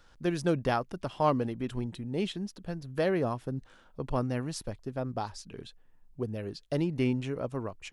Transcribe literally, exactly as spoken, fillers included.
There is no doubt that the harmony between two nations depends very often upon their respective ambassadors, when there is any danger of a rupture.